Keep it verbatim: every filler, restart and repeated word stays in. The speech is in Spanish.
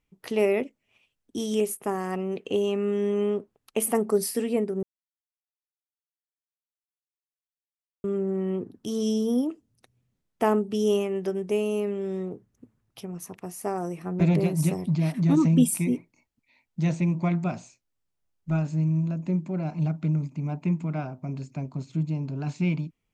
Claire y están, em, están construyendo un... un- y también donde... em, ¿qué más ha pasado? Déjame Pero ya, ya, pensar. ya, ya sé Mm, en visi- qué, ya sé en cuál vas. Vas en la temporada, en la penúltima temporada, cuando están construyendo la serie.